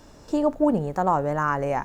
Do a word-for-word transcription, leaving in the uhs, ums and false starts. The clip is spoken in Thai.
พี่ก็พูดอย่างนี้ตลอดเวลาเลยอะ